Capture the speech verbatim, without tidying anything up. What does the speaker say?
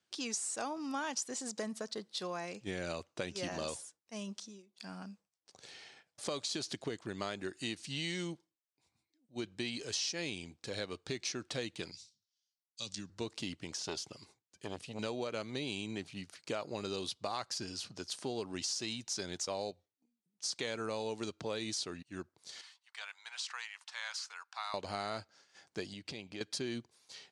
Thank you so much. This has been such a joy. Yeah, thank yes. you, Mo. Thank you, John. Folks, just a quick reminder, if you would be ashamed to have a picture taken of your bookkeeping system, and if you know what I mean, if you've got one of those boxes that's full of receipts and it's all scattered all over the place, or you're, you've got administrative tasks that are piled high that you can't get to,